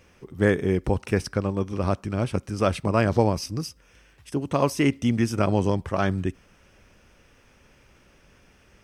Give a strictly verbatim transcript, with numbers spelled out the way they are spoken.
Ve e, podcast kanalının adı da Haddini Aş. Haddinizi aşmadan yapamazsınız. İşte bu tavsiye ettiğim dizi de Amazon Prime'deki